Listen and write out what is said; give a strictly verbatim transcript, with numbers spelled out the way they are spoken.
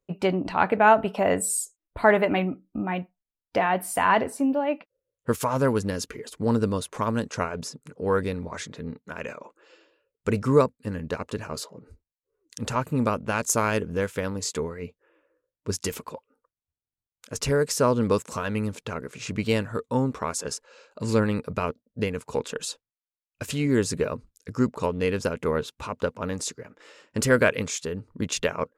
didn't talk about because part of it, my my dad's sad, it seemed like. Her father was Nez Perce, one of the most prominent tribes in Oregon, Washington, and Idaho. But he grew up in an adopted household. And talking about that side of their family story was difficult. As Tara excelled in both climbing and photography, she began her own process of learning about Native cultures. A few years ago, a group called Natives Outdoors popped up on Instagram, and Tara got interested, reached out,